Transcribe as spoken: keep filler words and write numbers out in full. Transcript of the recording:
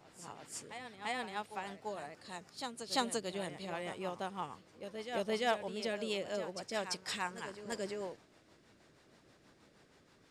好吃。还有你要还有你要翻过来看，像这个像这个就很漂亮，有的哈，有的叫有的叫我们叫猎鳄，我叫吉康啊，那个就。